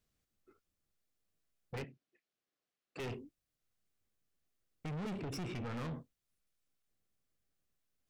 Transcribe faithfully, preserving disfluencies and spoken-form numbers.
¿Eh? ¿Qué? Es muy específico, ¿no?